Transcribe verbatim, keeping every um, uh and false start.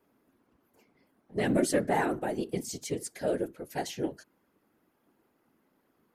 Members are bound by the Institute's Code of Professional